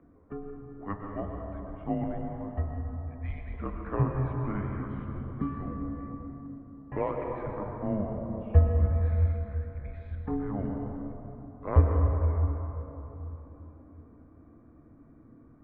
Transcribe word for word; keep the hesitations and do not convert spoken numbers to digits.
Quel monte di solim, divini arcani speias, vagis et amor, superis, in isque